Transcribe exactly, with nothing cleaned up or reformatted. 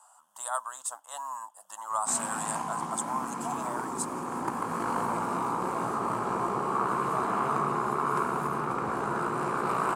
the Arboretum in the New Ross area as, as one of the key areas.